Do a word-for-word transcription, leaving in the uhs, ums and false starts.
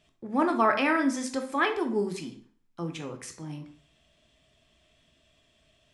One of our errands is to find a Woozy, Ojo explained.